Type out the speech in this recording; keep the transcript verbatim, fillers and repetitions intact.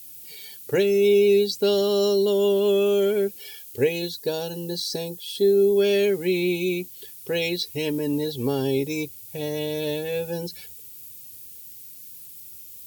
Praise the Lord. Praise God in the sanctuary. Praise him in his mighty heavens.